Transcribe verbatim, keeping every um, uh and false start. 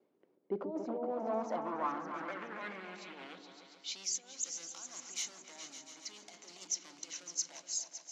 Because Yoko knows everyone and everyone knows you, she serves as an unofficial bond between athletes from different sports.